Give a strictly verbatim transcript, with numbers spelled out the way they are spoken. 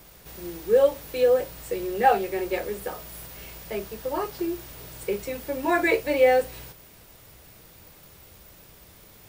You will feel it, so you know you're going to get results. Thank you for watching. Stay tuned for more great videos.